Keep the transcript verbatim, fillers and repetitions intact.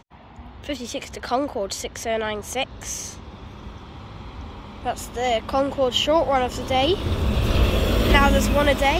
fifty-six to Concord six oh nine six. That's the Concord short run of the day. Now there's one a day.